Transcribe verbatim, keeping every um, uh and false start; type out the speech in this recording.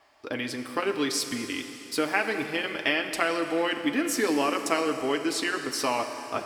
and he's incredibly speedy. So having him and Tyler Boyd, we didn't see a lot of Tyler Boyd this year, but saw a